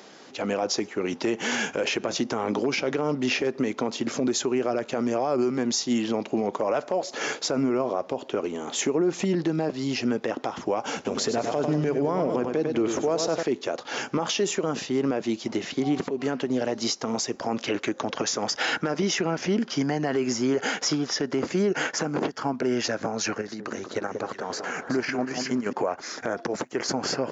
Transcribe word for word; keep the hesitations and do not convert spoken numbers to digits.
Caméra de sécurité, euh, je sais pas si tu as un gros chagrin, Bichette, mais quand ils font des sourires à la caméra, eux, même s'ils en trouvent encore la force, ça ne leur rapporte rien. Sur le fil de ma vie, je me perds parfois. Donc c'est la phrase numéro un, on répète deux fois, ça fait quatre. Marcher sur un fil, ma vie qui défile, il faut bien tenir la distance et prendre quelques contresens. Ma vie sur un fil qui mène à l'exil, s'il se défile, ça me fait trembler, j'avance, j'aurais vibré, quelle importance. Le chant du cygne, quoi, euh, pourvu qu'elle s'en sorte.